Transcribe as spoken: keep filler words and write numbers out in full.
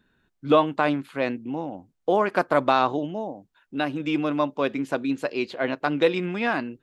long-time friend mo or katrabaho mo na hindi mo naman pwedeng sabihin sa H R na tanggalin mo yan